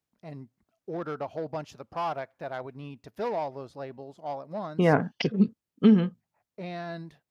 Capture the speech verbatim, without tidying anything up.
and ordered a whole bunch of the product that I would need to fill all those labels all at once. Yeah. Mm-hmm. And